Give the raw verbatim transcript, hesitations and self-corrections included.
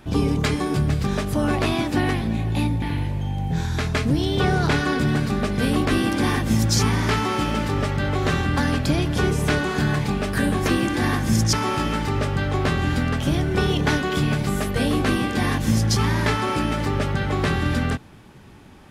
You do forever and we are baby love child. I take you so high, groovy love child. Give me a kiss, baby love child.